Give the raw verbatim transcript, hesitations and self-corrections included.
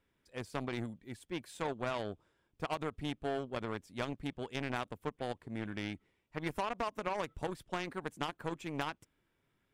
as somebody who speaks so well to other people, whether it's young people in and out the football community. Have you thought about that at all, like post-playing career? If it's not coaching, not